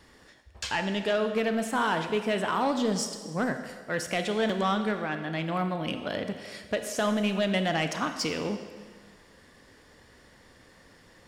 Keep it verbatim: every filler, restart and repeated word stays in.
I'm going to go get a massage because I'll just work or schedule in a longer run than I normally would. But so many women that I talk to